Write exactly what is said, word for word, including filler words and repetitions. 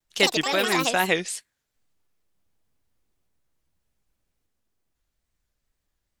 ¿Qué ¿Qué tipo tipo de de mensajes? mensajes?